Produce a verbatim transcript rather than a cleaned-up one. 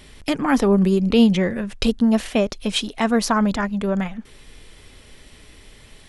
Aunt Martha would be in danger of taking a fit if she ever saw me talking to a man.